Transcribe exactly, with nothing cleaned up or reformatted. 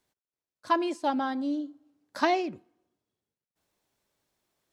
神様に帰る。